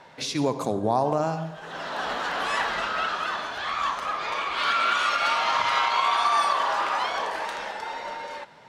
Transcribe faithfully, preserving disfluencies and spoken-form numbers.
Is you a koala?